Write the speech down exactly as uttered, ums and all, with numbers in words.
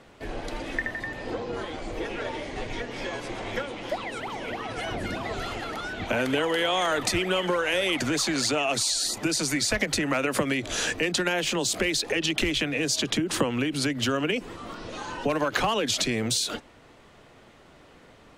And there we are, team number eight. This is uh, this is the second team, rather, from the International Space Education Institute from Leipzig, Germany. One of our college teams.